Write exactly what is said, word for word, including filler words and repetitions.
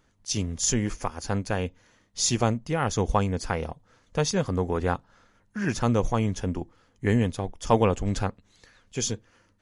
仅次于法餐在西方第二受欢迎的菜肴。但现在很多国家日餐的欢迎程度远远超超过了中餐，就是